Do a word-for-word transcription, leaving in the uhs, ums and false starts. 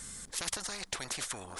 Saturday twenty-fourth.